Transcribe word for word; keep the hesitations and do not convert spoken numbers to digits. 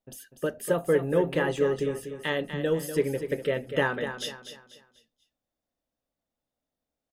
but suffered no casualties and no significant damage.